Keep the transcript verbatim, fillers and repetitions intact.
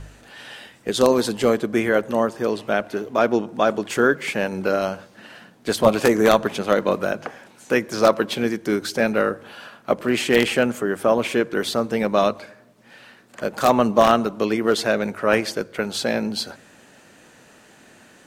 It's always a joy to be here at North Hills Baptist Bible Bible Church, and uh, just want to take the opportunity. Sorry about that. Take this opportunity to extend our appreciation for your fellowship. There's something about a common bond that believers have in Christ that transcends